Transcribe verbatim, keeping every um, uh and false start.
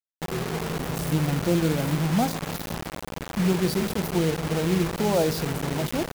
de un montón de organismos más. Lo que se hizo fue reunir toda esa información